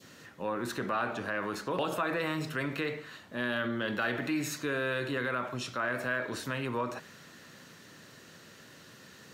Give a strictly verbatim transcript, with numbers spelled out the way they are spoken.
और उसके बाद जो है वो इसको बहुत फ़ायदे हैं इस ड्रिंक के। डायबिटीज़ की अगर आपको शिकायत है उसमें ये बहुत